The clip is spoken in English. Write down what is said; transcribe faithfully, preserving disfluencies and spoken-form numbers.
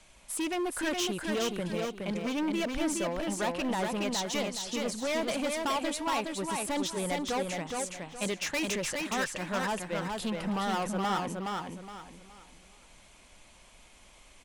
Seizing the kerchief, he opened it, and reading the epistle and recognizing its gist, he was aware that his father's wife was essentially an adulteress and a traitress at heart to her husband, King Kamar al-Zaman.